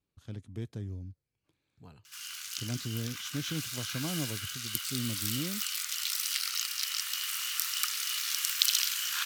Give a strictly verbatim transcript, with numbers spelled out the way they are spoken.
חלק ב' היום. וואלה. כיוון שזה שני שירים שכבר שמענו, אבל פשוט זה ביצועים מדהימים.